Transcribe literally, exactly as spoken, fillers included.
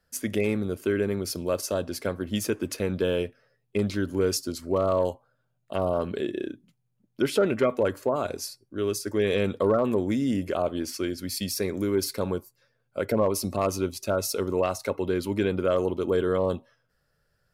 It's the game in the third inning with some left side discomfort. He's hit the ten-day injured list as well. Um, it, they're starting to drop like flies, realistically. And around the league, obviously, as we see Saint Louis come with uh, come out with some positive tests over the last couple of days. We'll get into that a little bit later on.